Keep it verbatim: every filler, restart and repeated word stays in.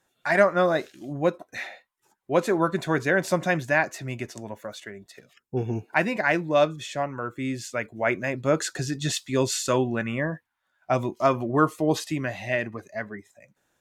I don't know, like what, what's it working towards there? And sometimes that to me gets a little frustrating too. Mm-hmm. I think I love Sean Murphy's like White Knight books because it just feels so linear of, of we're full steam ahead with everything.